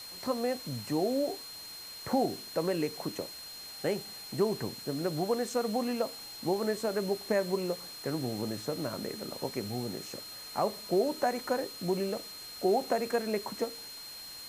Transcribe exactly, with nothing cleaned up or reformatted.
प्रथमे जो तुम लिखुच नहीं जो तुमने भुवनेश्वर बुलिल भुवनेश्वर बुक फेयर बुलिल तेणु भुवनेश्वर ना देदेल ओके भुवनेश्वर आउ कौ तारिख बुलिल कौ तारिख लिखुच